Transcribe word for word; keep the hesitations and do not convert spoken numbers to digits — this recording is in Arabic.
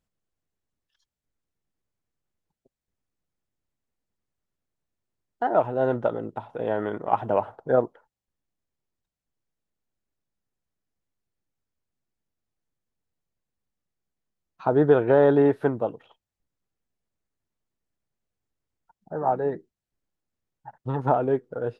ايوه، خلينا نبدأ من تحت، يعني من واحدة واحدة، يلا. حبيبي الغالي، فين بالور؟ عيب عليك. عيب عليك يا باشا.